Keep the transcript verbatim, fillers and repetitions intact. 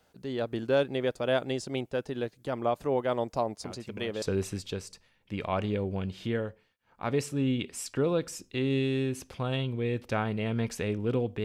diabilder. Ni vet vad det är. Ni som inte är tillräckligt gamla, fråga någon tant som sitter bredvid. So this is just the audio one here. Obviously, Skrillex is playing with dynamics a little bit.